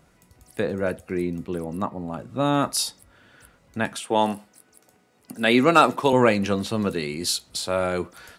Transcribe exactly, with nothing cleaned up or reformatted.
bit of red, green, blue on that one like that. Next one. Now you run out of colour range on some of these, so